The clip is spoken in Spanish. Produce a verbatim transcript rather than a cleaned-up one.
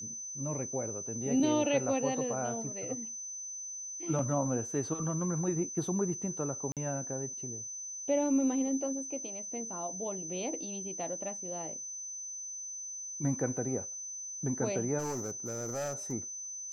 No recuerdo, tendría que No buscar la recuerda foto los para nombres. decírtelo. Los nombres, sí, son unos nombres muy, di- que son muy distintos a las comidas acá de Chile. Pero me imagino entonces que tienes pensado volver y visitar otras ciudades. Me encantaría, me Pues, encantaría volver, la verdad, sí.